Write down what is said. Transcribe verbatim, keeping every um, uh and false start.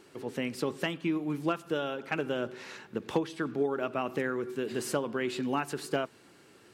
Beautiful thing. So thank you. We've left the kind of the, the poster board up out there with the, the celebration. Lots of stuff.